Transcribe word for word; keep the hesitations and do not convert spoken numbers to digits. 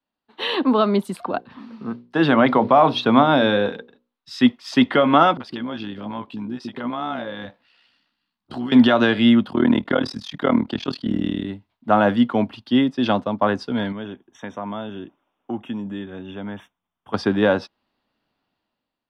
Bromissisquoi. Peut-être j'aimerais qu'on parle justement, euh, c'est, c'est comment, parce que moi j'ai vraiment aucune idée, c'est comment euh, trouver une garderie ou trouver une école, c'est-tu comme quelque chose qui est dans la vie compliqué, tu sais, j'entends parler de ça, mais moi, sincèrement, j'ai aucune idée, là, j'ai jamais procédé à ça.